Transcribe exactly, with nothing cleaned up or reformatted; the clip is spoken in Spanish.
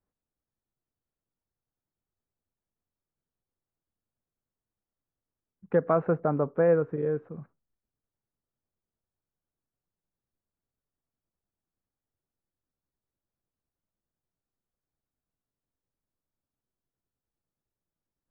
¿Qué pasa estando pedos y eso?